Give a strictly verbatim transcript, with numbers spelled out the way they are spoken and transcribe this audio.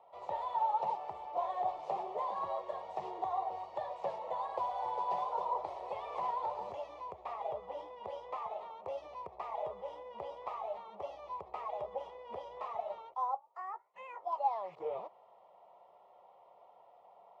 Up, up, down, down.